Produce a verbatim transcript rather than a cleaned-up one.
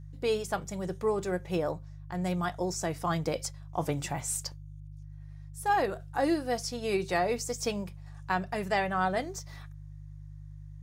be something with a broader appeal, and they might also find it of interest. So over to you, Jo, sitting um, over there in Ireland.